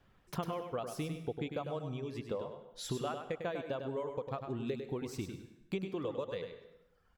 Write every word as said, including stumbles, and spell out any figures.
স্থানৰ প্ৰাচীন পকী কামত নিয়োজিত চোলাত টেকা ইটাবোৰৰ কথা উল্লেখ কৰিছিল, কিন্তু লগতে